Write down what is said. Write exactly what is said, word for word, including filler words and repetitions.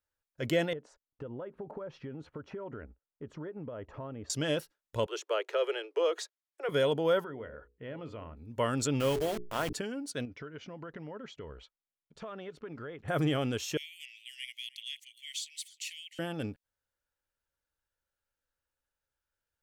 Again, it's Delightful Questions for Children. It's written by Tawny Smith, published by Covenant Books, and available everywhere. Amazon, Barnes and Noble, iTunes, and traditional brick and mortar stores. Tawny, it's been great having you on the show and learning about delightful questions for children and